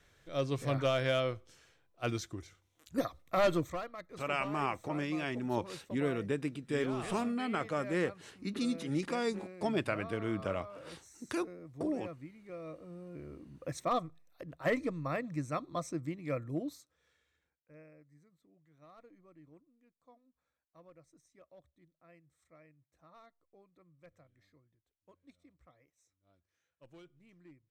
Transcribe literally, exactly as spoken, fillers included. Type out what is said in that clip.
Also von ja. daher alles gut. Ja, also Freimarkt istただまあ米以外にもいろいろ出てきているそんな中でいちにちにかい米食べてる言うたら結構 Es war in allgemein Gesamtmasse weniger los. Die sind so gerade über die Runden gekommen, aber das ist hier auch den einen freien Tag und dem Wetter geschuldet und nicht dem Preis. Nein. Obwohl nie im Leben.